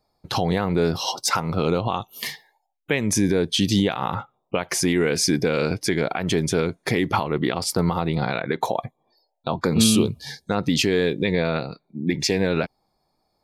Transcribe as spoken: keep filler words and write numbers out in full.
同样的场合的话 Benz 的 G T R Black Series 的这个安全车可以跑得比 Aston Martin 还来得快，然后更顺、嗯、那的确那个领先的